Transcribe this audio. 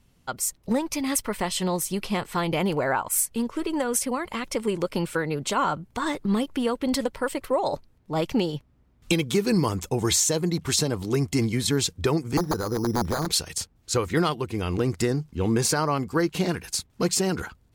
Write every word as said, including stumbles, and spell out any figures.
LinkedIn has professionals you can't find anywhere else, including those who aren't actively looking for a new job, but might be open to the perfect role, like me. In a given month, over seventy percent of LinkedIn users don't visit other leading job sites. So if you're not looking on LinkedIn, you'll miss out on great candidates, like Sandra.